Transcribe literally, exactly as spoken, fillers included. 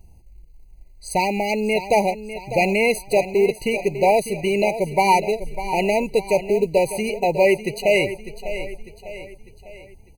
सामान्यतः गणेश चतुर्थीक दस दिनक बाद अनंत चतुर्दशी अबैत छै।